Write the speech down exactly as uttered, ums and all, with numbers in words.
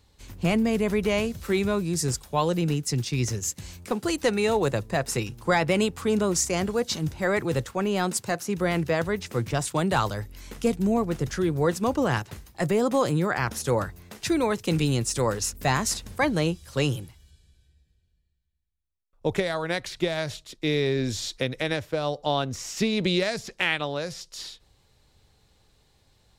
Handmade every day, Primo uses quality meats and cheeses. Complete the meal with a Pepsi. Grab any Primo sandwich and pair it with a twenty-ounce Pepsi brand beverage for just one dollar. Get more with the True Rewards mobile app. Available in your app store. True North Convenience Stores. Fast, friendly, clean. Okay, our next guest is an N F L on C B S analyst.